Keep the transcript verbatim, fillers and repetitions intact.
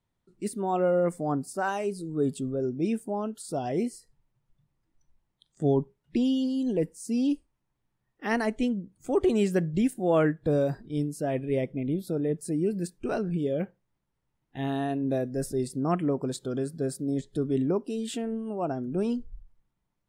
smaller font size, which will be font size fourteen. Let's see, and I think fourteen is the default uh, inside React Native, so let's uh, use this twelve here. And uh, this is not local storage, this needs to be location. What I'm doing,